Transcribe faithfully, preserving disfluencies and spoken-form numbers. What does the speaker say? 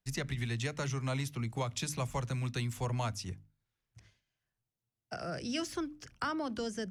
poziția privilegiată a jurnalistului cu acces la foarte multă informație? Eu sunt, am o doză